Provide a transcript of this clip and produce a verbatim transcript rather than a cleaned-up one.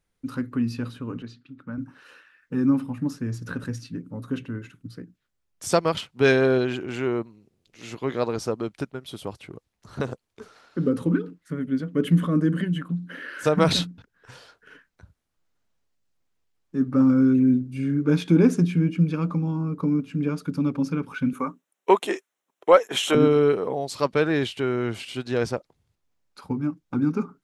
une track policière sur euh, Jesse Pinkman. Et non, franchement, c'est c'est très très stylé. En tout cas, je te, je te conseille. Ça marche. Ben, je, je, je regarderai ça. Ben, peut-être même ce soir, tu vois. Eh bah, trop bien, ça fait plaisir. Bah, tu me feras un débrief du coup. Ça marche. Et ben, euh, du... bah, je te laisse et tu, tu me diras comment, comment tu me diras ce que tu en as pensé la prochaine fois. Ok. Ouais, je À bien- te... on se rappelle et je te, je te dirai ça. Trop bien. À bientôt.